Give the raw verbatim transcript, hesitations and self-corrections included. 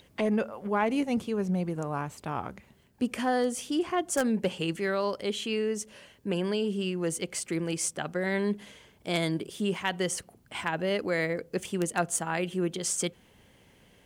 And why do you think he was maybe the last dog? Because he had some behavioral issues. Mainly, he was extremely stubborn, and he had this habit where if he was outside, he would just sit.